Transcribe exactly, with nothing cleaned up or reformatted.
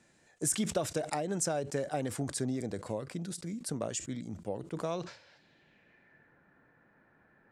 Es gibt auf der einen Seite eine funktionierende Korkindustrie, zum Beispiel in Portugal.